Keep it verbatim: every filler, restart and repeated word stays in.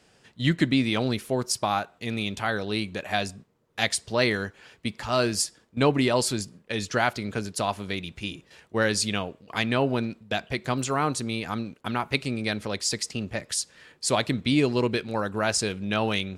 you could be the only fourth spot in the entire league that has X player because nobody else is, is drafting because it's off of A D P. Whereas, you know, I know when that pick comes around to me, I'm I'm not picking again for like sixteen picks. So I can be a little bit more aggressive knowing